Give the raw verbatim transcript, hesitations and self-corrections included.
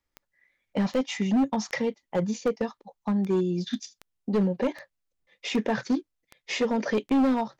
Et en fait, je suis venue en secrète à dix-sept heures pour prendre des outils de mon père. Je suis partie, je suis rentrée une heure en retard.